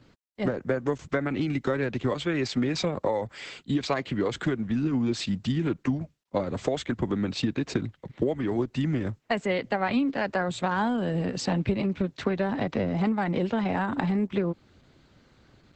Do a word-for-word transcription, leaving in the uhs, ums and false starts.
Ja. Hvad, hvad, hvor, hvad man egentlig gør der. Det kan jo også være sms'er, og i og for sig kan vi også køre den videre ud og sige de eller du, og er der forskel på, hvad man siger det til? Og bruger vi overhovedet de mere? Altså, der var en, der, der jo svarede uh, Søren Pind ind på Twitter, at uh, han var en ældre herre, og han blev